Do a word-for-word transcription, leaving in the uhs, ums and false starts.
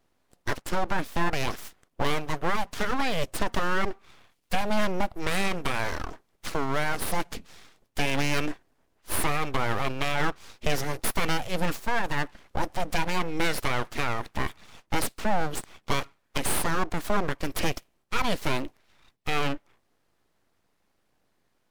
October thirtieth, when the World Parade took on Damian McMahon Classic Damian Sandow, and now he's extended it even further with the Damian Mizdow character. This proves that a sound performer can take anything and